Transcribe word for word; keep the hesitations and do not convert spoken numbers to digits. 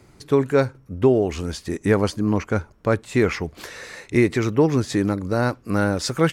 только должности. Я вас немножко потешу. И эти же должности иногда сокращаются.